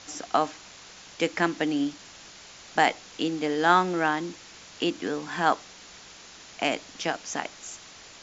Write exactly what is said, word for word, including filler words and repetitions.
of the company, but in the long run, it will help at job sites.